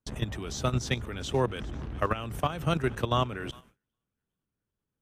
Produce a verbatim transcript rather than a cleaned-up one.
into a sun-synchronous orbit around five hundred kilometers